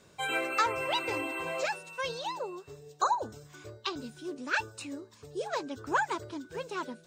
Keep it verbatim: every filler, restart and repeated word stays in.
A ribbon just for you. Oh, and if you'd like to, you and a grown-up can print out a